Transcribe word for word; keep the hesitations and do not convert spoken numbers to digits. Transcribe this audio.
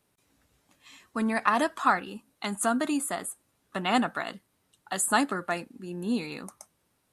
When you're at a party and somebody says "banana bread", a sniper might be near you.